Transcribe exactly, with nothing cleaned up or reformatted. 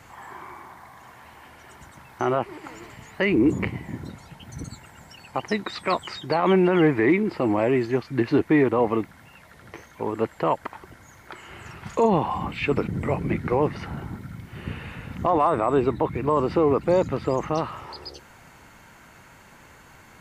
And I think, I think Scott's down in the ravine somewhere. He's just disappeared over the, over the top. Oh, should have brought me gloves. All I've had is a bucket load of silver paper so far.